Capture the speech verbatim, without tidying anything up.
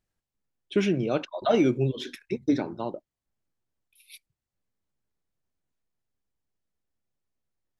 就是你要找到一个工作是肯定可以找得到的。